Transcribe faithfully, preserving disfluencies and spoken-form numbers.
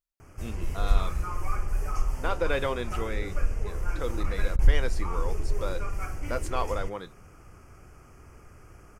Mm-hmm. Um, not that I don't enjoy, you know, totally made up fantasy worlds, but that's not what I wanted.